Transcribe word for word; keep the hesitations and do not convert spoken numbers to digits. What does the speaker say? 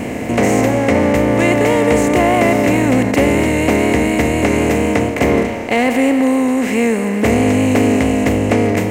with every step you take, every move you make.